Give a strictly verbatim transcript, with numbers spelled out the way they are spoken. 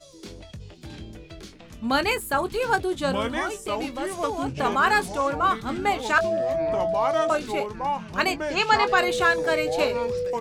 મને સૌથી વધુ જરૂર હોય તેવી વસ્તુઓ તમારા સ્ટોરમાં હંમેશા હોય છે અને તે મને પરેશાન કરે છે.